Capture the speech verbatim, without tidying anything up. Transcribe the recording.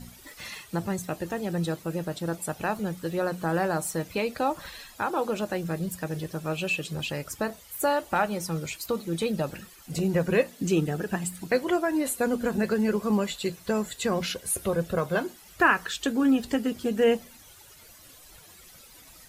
Na Państwa pytania będzie odpowiadać radca prawny Wioletta Lelas-Piejko, a Małgorzata Iwanicka będzie towarzyszyć naszej ekspertce. Panie są już w studiu. Dzień dobry. Dzień dobry. Dzień dobry Państwu. Regulowanie stanu prawnego nieruchomości to wciąż spory problem? Tak, szczególnie wtedy, kiedy